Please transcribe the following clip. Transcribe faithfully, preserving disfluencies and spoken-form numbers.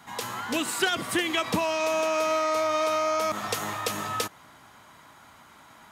What's up, Singapore?